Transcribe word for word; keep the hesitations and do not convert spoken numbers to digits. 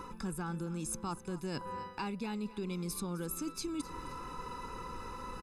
kazandığını ispatladı. Ergenlik dönemi sonrası tüm